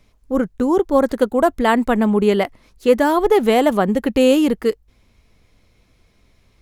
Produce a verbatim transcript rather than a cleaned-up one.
ஒரு டூர் போறதுக்கு கூட பிளான் பண்ண முடியல, ஏதாவது வேல வந்துகிட்டே இருக்கு.